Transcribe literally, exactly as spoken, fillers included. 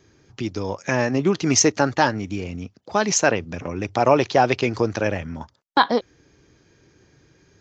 Eh, negli ultimi settanta anni di Eni, quali sarebbero le parole chiave che incontreremmo? Ma, eh,